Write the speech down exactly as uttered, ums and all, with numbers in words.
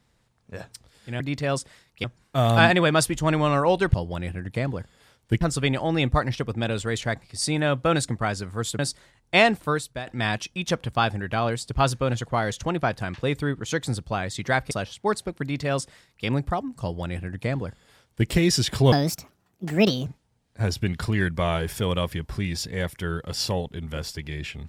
Yeah. You know, details. Yeah. Um, uh, anyway, must be twenty-one or older. Call one eight hundred gambler. The Pennsylvania only in partnership with Meadows Racetrack and Casino. Bonus comprised of first bonus and first bet match, each up to five hundred dollars. Deposit bonus requires twenty-five time playthrough. Restrictions apply. See DraftKings slash sportsbook for details. Gambling problem? Call one eight hundred gambler. The case is closed. Gritty has been cleared by Philadelphia police after assault investigation.